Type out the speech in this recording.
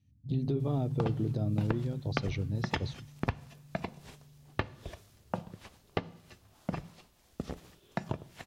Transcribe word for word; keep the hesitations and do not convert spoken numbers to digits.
Il devint aveugle d'un œil dans sa jeunesse à la soupe.